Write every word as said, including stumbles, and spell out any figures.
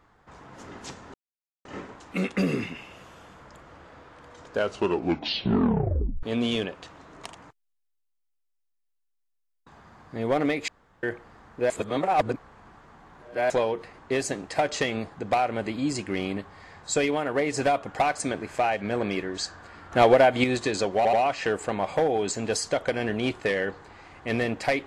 That's what it looks like in the unit. And you want to make sure that the that float isn't touching the bottom of the Easy Green, so you want to raise it up approximately five millimeters. Now what I've used is a washer from a hose and just stuck it underneath there, and then tight